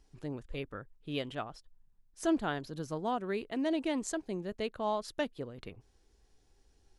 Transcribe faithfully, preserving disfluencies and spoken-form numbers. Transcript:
something with paper, he and Jost. Sometimes it is a lottery, and then again something that they call speculating.